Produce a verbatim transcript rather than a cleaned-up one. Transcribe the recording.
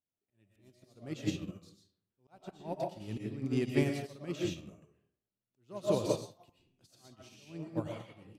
and advanced automation modes. The latch and alt key enabling the advanced automation mode. There's also a sub key assigned to showing or hiding